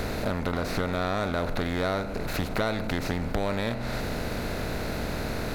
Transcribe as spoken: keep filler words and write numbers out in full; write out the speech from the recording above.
en relación a la austeridad fiscal que se impone